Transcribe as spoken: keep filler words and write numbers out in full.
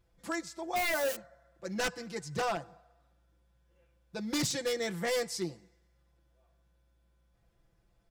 Preach the word, but nothing gets done. The mission ain't advancing.